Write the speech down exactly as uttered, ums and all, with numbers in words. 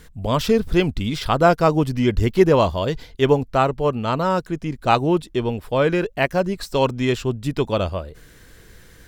বাঁশের ফ্রেমটি সাদা কাগজ দিয়ে ঢেকে দেওয়া হয় এবং তারপর নানা আকৃতির কাগজ এবং ফয়েলের একাধিক স্তর দিয়ে সজ্জিত করা হয়।